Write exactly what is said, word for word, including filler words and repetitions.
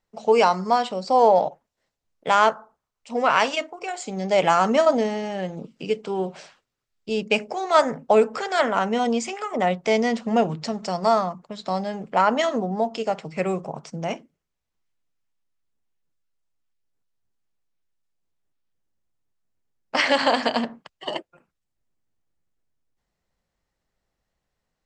거의 안 마셔서 라 정말 아예 포기할 수 있는데 라면은 이게 또 이 매콤한 얼큰한 라면이 생각이 날 때는 정말 못 참잖아. 그래서 나는 라면 못 먹기가 더 괴로울 것 같은데.